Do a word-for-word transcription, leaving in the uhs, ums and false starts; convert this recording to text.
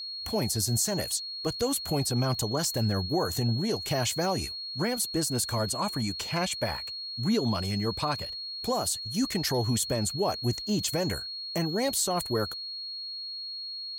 points as incentives. But those points amount to less than their worth in real cash value. Ramps Business Cards offer you cash back, real money in your pocket. Plus, you control who spends what with each vendor. And Ramps software...